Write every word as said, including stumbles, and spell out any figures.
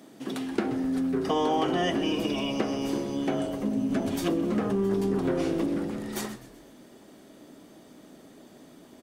तो नहीं